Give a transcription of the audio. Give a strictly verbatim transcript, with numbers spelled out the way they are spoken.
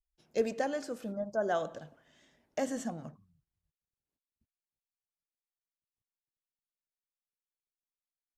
Evitarle el sufrimiento a la otra. Ese es amor.